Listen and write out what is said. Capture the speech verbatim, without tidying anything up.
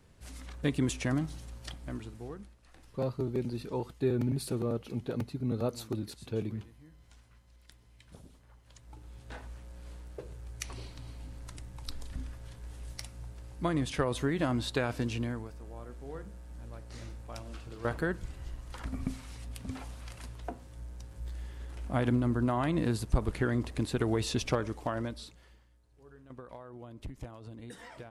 Thank you, Mister Chairman. Members of the board. Sprache werden sich auch der Ministerrat und der amtierende Ratsvorsitz beteiligen. My name is Charles Reed. I'm a staff engineer with the Water Board. I'd like to file into the record. Item number nine is the public hearing to consider waste discharge requirements. Order number R one two thousand eight